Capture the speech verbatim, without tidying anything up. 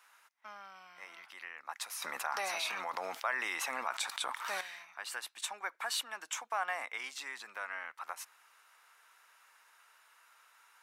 음... 네, 일기를 마쳤습니다. 네. 사실 뭐 너무 빨리 생을 마쳤죠. 네. 아시다시피 천구백팔십 년대 초반에 에이즈 진단을 받았습니다.